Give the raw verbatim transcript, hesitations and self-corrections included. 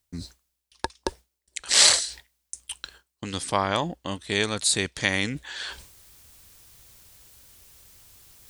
from the file. Okay, let's say pain.